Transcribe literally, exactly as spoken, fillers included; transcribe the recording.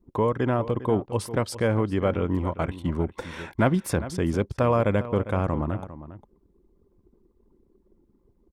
koordinátorkou Ostravského divadelního archívu. Navíc se jí zeptala redaktorka Romana.